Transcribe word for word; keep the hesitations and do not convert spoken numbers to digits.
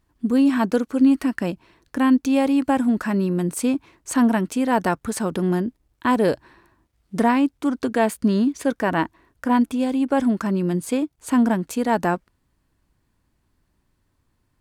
बै हादोरफोरनि थाखाय क्रान्तियारि बारहुंखानि मोनसे सांग्रांथि रादाब फोसावदोंमोन आरो ड्राइटुर्टगासनि सोरखारा क्रान्तियारि बारहुंखानि मोनसे सांग्रांथि रादाब